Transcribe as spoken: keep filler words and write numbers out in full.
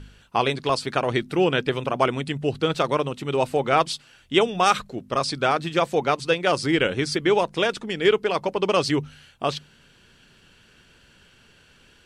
Além de classificar ao Retrô, né, teve um trabalho muito importante agora no time do Afogados e é um marco para a cidade de Afogados da Engazeira. Recebeu o Atlético Mineiro pela Copa do Brasil. Acho